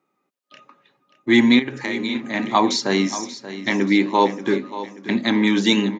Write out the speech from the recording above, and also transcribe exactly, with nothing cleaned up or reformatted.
We made Fanny an outsize, and we hoped an amusing